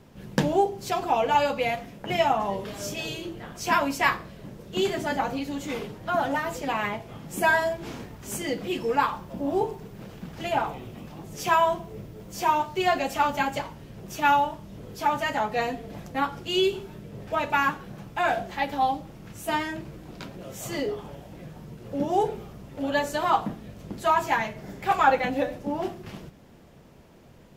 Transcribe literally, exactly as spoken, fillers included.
五，胸口绕右边，六七敲一下，一的时候脚踢出去，二拉起来，三四屁股绕，五六敲敲，第二个敲加脚，敲敲加脚跟，然后一外八，二抬头，三四五五的时候抓起来 ，come on 的感觉，五。